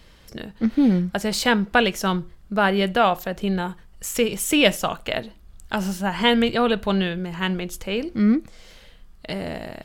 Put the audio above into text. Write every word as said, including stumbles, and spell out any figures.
nu. Mm-hmm. Alltså jag kämpar liksom varje dag för att hinna se, se saker. Alltså så här, handmade, jag håller på nu med Handmaid's Tale. Mm. Eh,